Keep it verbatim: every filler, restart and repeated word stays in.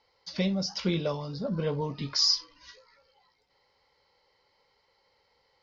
Famous three laws of robotics.